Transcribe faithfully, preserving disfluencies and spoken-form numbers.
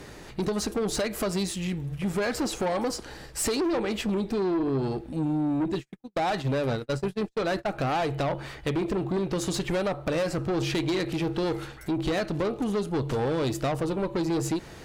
Então você consegue fazer isso de diversas formas, sem realmente muito, muita dificuldade, né, velho? Dá sempre que olhar e tacar e tal, é bem tranquilo. Então se você tiver na pressa, pô, cheguei aqui, já tô inquieto, banca os dois botões, tal, fazer alguma coisinha assim.